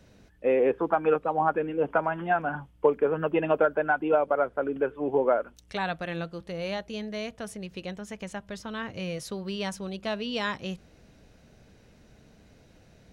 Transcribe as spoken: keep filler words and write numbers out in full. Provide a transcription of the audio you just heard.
Eh, eso también lo estamos atendiendo esta mañana, porque esos no tienen otra alternativa para salir de sus hogares. Claro, pero en lo que usted atiende esto, significa entonces que esas personas, eh, su vía, su única vía es